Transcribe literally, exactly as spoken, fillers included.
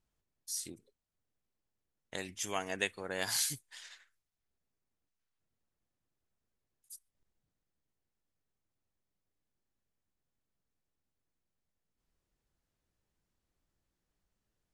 Sí, el yuan es de Corea.